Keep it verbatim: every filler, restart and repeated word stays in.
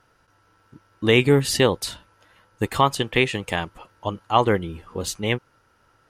Lager Sylt, the concentration camp on Alderney, was named.